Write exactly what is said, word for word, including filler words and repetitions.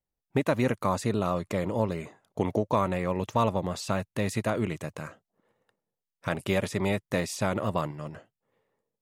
Mitä virkaa sillä oikein oli, kun kukaan ei ollut valvomassa, ettei sitä ylitetä? Hän kiersi mietteissään avannon.